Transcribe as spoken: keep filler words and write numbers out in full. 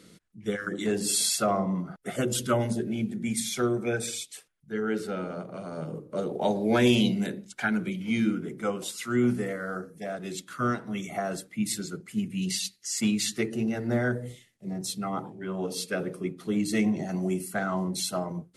There is some headstones that need to be serviced. There is a, a, a lane that's kind of a U that goes through there that is currently has pieces of P V C sticking in there, and it's not real aesthetically pleasing. And we found some